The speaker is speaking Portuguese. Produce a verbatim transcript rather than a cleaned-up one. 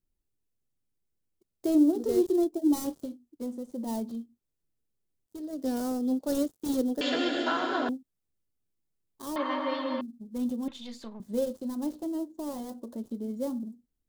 Tem muito de... vídeo na internet dessa cidade. Que legal, não conhecia, nunca tinha ouvido falar, não. Ah, ela vende um monte de sorvete, ainda mais que é nessa época de dezembro.